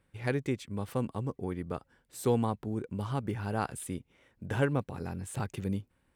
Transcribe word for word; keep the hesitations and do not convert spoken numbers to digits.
Heritage ꯃꯐꯝ ꯑꯃ ꯑꯣꯏꯔꯤꯕ ꯁꯣꯃꯥꯄꯨꯔ ꯃꯍꯥꯕꯤꯍꯥꯔꯥ ꯑꯁꯤ ꯙꯔꯃꯄꯥꯂꯥꯅ ꯁꯥꯈꯤꯕꯅꯤ꯫